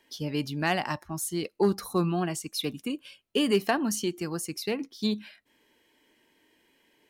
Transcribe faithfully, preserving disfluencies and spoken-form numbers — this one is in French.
qui avaient du mal à penser autrement la sexualité, et des femmes aussi hétérosexuelles qui